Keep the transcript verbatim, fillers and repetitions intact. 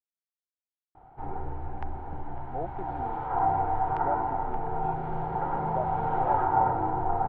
Multitude.